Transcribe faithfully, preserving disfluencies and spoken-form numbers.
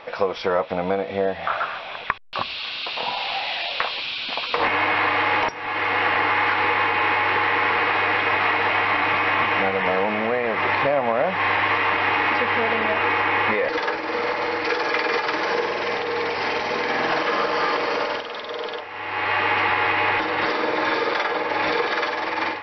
Closer up in a minute here. Out of my own way of the camera. It's recording it. Yeah.